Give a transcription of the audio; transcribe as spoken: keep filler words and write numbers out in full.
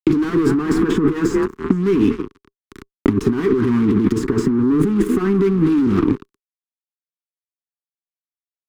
Tonight is my special guest, me. And tonight we're going to be discussing the movie Finding Nemo.